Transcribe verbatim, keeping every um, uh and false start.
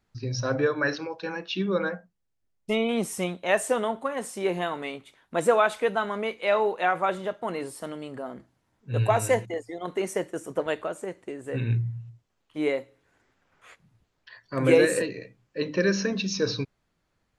Quem sabe é mais uma alternativa, né? Sim, sim. Essa eu não conhecia realmente. Mas eu acho que o edamame é, o, é a vagem japonesa, se eu não me engano. Eu quase Hum, certeza, eu não tenho certeza total, mas quase certeza é, hum. que é. Ah, E mas aí, é, é é interessante esse assunto.